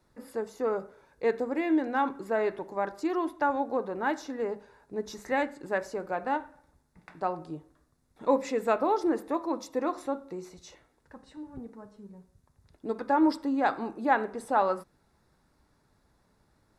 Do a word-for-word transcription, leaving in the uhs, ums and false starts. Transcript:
Все это время нам за эту квартиру с того года начали начислять за все года долги. Общая задолженность около четырёхсот тысяч. А почему вы не платили? Ну, потому что я, я написала